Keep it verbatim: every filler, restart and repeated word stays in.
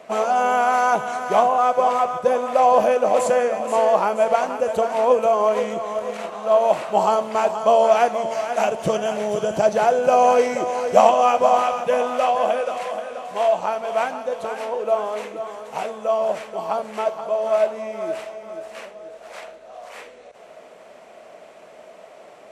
یا ابا عبدالله الحسین ما همه بند تو مولایی الله محمد با علی در تو نموده تجلایی یا ابا عبدالله ما همه بند تو مولایی الله محمد با علی